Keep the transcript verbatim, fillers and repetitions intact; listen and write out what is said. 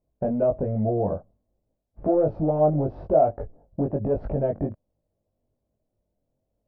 and nothing more. Forest Lawn was stuck with a disconnected